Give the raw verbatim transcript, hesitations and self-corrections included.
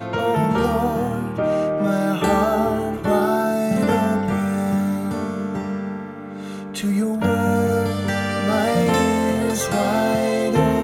To your word, my ears wide.